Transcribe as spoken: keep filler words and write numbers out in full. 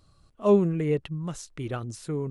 Only it must be done soon.